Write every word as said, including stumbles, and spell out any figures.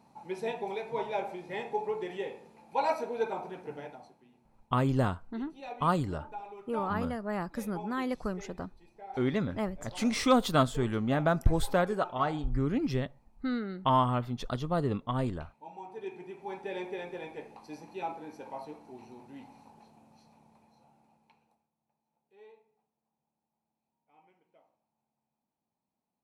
Mais c'est un Congolais quoi, il a refusé, c'est un complot derrière. Voilà ce que vous êtes en train de préparer dans ce pays. Ayla. Hı hı. Ayla. Yo, Ayla bayağı kızın adına Ayla koymuş adam. Öyle mi? Evet. Ya çünkü şu açıdan söylüyorum. Yani ben posterde de Ay görünce hmm. A harfini acaba dedim Ayla.